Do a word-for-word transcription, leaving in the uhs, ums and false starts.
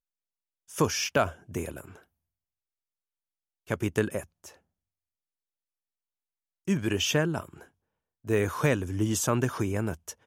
Första delen. Kapitel ett. Urkällan, det självlysande skenet